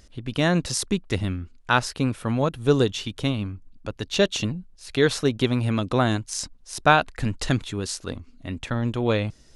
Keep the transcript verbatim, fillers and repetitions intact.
He began to speak to him, asking from what village he came, but the Chechen, scarcely giving him a glance, spat contemptuously and turned away.